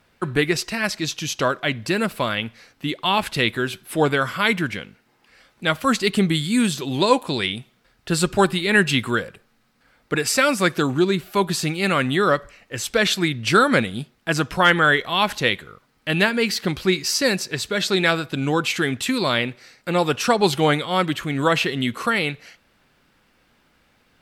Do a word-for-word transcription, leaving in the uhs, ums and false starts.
Our biggest task is to start identifying the off-takers for their hydrogen. Now, first, it can be used locally to support the energy grid. But it sounds like they're really focusing in on Europe, especially Germany, as a primary off-taker. And that makes complete sense, especially now that the Nord Stream two line and all the troubles going on between Russia and Ukraine